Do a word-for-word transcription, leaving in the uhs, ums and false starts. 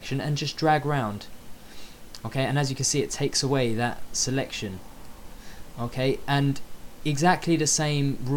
and just drag round. Okay, and as you can see, it takes away that selection. Okay, and exactly the same